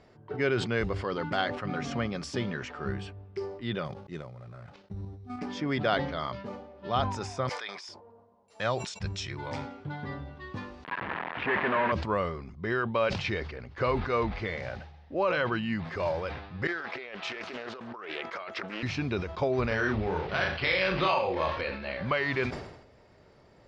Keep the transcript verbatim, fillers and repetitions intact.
Good as new before they're back from their swinging seniors cruise. You don't, you don't want to know. Chewy dot com. Lots of something else to chew on. Chicken on a throne, beer butt chicken, cocoa can, whatever you call it. Beer can chicken is a brilliant contribution to the culinary world. That can's all up in there. Made in...